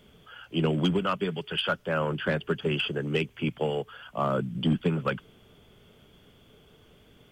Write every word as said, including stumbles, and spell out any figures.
You know, we would not be able to shut down transportation and make people uh, do things like